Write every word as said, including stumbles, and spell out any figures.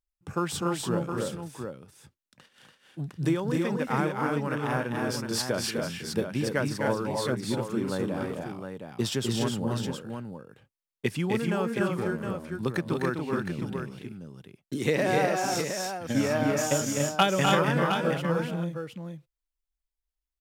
personal, personal growth. Personal growth. The only the thing only that I, I really want to add in this discussion, discussion that these guys have already so beautifully laid out is just one word. Just one word. If you want to know if you're growing, look at the word humility. Yes. Yes. Yes. I don't know personally.